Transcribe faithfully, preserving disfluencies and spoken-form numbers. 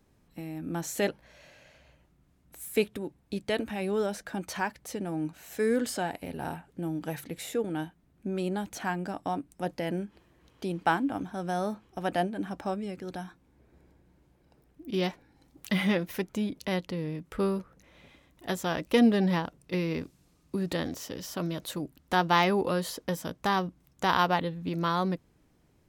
øh, mig selv. Fik du i den periode også kontakt til nogle følelser eller nogle refleksioner, minder, tanker om, hvordan din barndom havde været, og hvordan den har påvirket dig? Ja, fordi at øh, på, altså gennem den her øh, uddannelse, som jeg tog, der var jo også, altså der, der arbejdede vi meget med